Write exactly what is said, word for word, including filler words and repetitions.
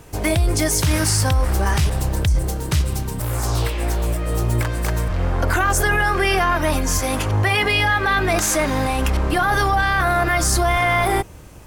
Things just feel so right. Across the room we are in sync. Baby, you're my missing link. You're the one, I swear.